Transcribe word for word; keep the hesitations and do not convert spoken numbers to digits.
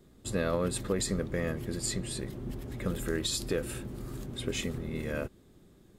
Now is placing the band, because it seems it becomes very stiff, especially in the uh,